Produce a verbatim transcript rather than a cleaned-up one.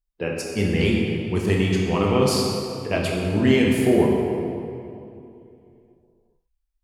that's innate within each one of us, that's reinforced